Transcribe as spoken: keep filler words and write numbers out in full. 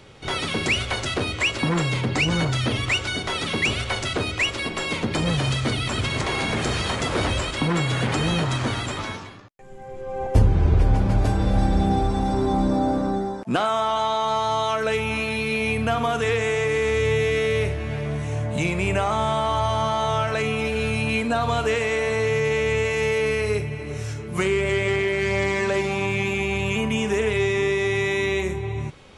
நாளை நமதே, இனி நாளை நமதே, வேளை இனிதே.